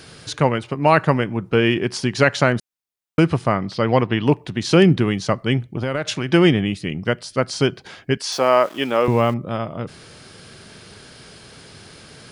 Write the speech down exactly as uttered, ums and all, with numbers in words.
comments, but my comment would be it's the exact same super funds. They want to be looked to be seen doing something without actually doing anything. That's that's it. It's uh, you know um, uh,